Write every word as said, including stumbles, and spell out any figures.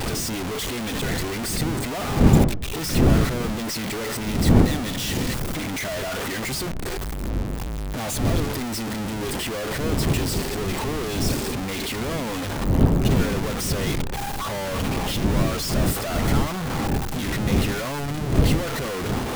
to see which game it directly links to. If you want, this Q R code links you directly to an image. You can try it out if you're interested. Now, some other things you can do with Q R codes, which is really cool, is make your own. Here at a website called Q R stuff dot com, you can make your own Q R code.